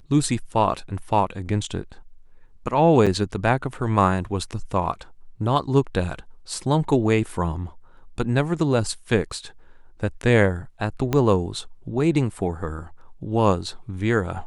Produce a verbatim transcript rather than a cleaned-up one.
Lucy fought and fought against it, but always at the back of her mind was the thought, not looked at, slunk away from, but nevertheless fixed, that there, at the willows, waiting for her, was Vera.